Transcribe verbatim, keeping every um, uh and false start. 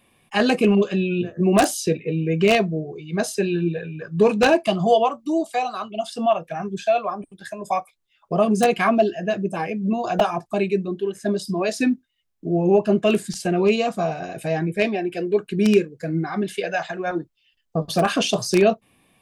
قال لك الممثل اللي جابه يمثل الدور ده كان هو برضه فعلا عنده نفس المرض، كان عنده شلل وعنده تخلف عقلي، ورغم ذلك عمل الاداء بتاع ابنه اداء عبقري جدا طول الخمس مواسم، وهو كان طالب في الثانويه، ف... فيعني فاهم يعني كان دور كبير وكان عامل فيه اداء حلو قوي. فبصراحه الشخصيات